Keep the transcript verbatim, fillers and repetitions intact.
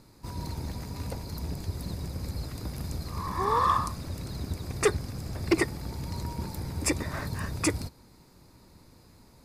这这这这